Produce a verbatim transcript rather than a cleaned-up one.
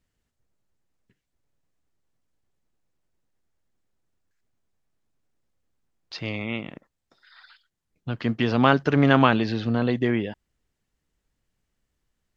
Sí, lo que empieza mal termina mal, eso es una ley de vida.